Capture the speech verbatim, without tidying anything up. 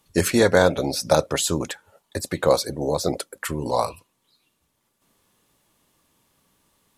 If he abandons that pursuit, it's because it wasn't true love.